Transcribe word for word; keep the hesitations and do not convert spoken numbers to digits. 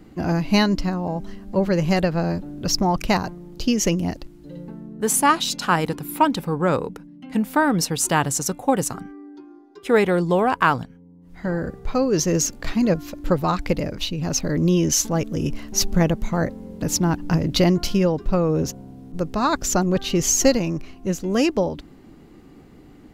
a hand towel over the head of a, a small cat, teasing it. The sash tied at the front of her robe confirms her status as a courtesan. Curator Laura Allen. Her pose is kind of provocative. She has her knees slightly spread apart. It's not a genteel pose. The box on which she's sitting is labeled.